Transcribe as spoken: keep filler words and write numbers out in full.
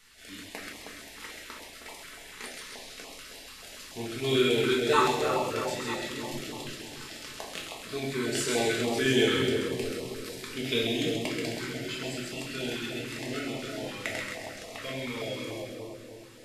Donc nous, le terme de la petite étude. Donc c'est engagé euh, toute la nuit. Je pense que c'est une des